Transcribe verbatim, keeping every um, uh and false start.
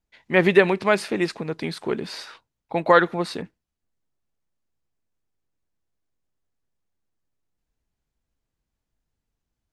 Minha vida é muito mais feliz quando eu tenho escolhas. Concordo com você.